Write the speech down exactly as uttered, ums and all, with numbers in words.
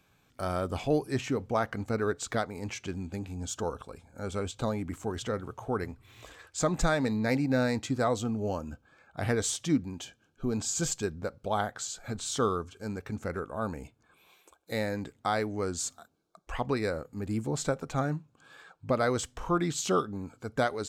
Uh, the whole issue of Black Confederates got me interested in thinking historically. As I was telling you before we started recording, sometime in ninety-nine, two thousand one, I had a student who insisted that blacks had served in the Confederate Army. And I was probably a medievalist at the time, but I was pretty certain that that was